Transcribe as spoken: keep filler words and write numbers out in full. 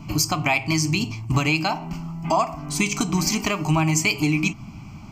उसका ब्राइटनेस भी बढ़ेगा और स्विच को दूसरी तरफ घुमाने से एलईडी